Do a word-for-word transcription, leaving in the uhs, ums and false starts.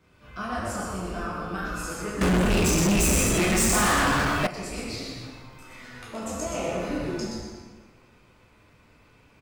I learned something about maths of rhythm and beat recently in a span. Betty's Kitchen. Well, today I'm hoping to